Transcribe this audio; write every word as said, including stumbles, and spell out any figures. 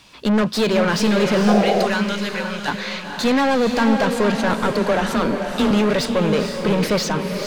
Y no quiere, aún así no dice el nombre. Turandot le pregunta: ¿quién ha dado tanta fuerza a tu corazón? Y Liu responde: princesa,